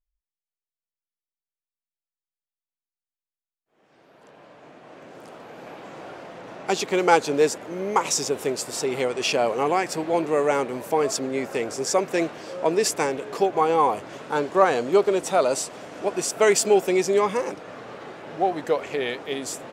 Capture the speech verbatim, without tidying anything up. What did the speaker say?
As you can imagine, there's masses of things to see here at the show, and I like to wander around and find some new things, and something on this stand caught my eye. And Graham, you're going to tell us what this very small thing is in your hand. What we've got here is